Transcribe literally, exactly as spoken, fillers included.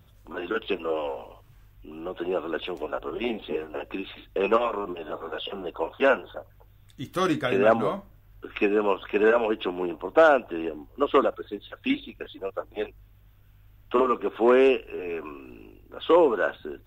Bariloche no, no tenía relación con la provincia, era una crisis enorme de relación de confianza. Histórica, digamos, ¿no? Que, digamos, que le damos hechos muy importantes, digamos, no solo la presencia física, sino también todo lo que fue eh, las obras,